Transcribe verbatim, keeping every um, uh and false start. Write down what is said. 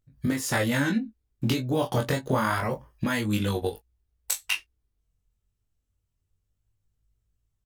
me Sayan gi gwoko tekwaro ma i wi lobo.